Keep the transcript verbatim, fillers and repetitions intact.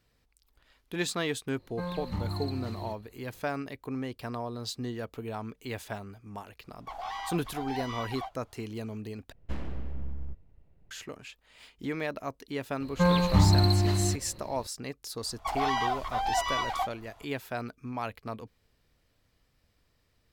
Du lyssnar just nu på poddversionen av E F N Ekonomikanalens nya program E F N Marknad, som du troligen har hittat till genom din börslunch. I och med att E F N Börslunch har sänt sitt sista avsnitt, så se till då att istället följa E F N Marknad och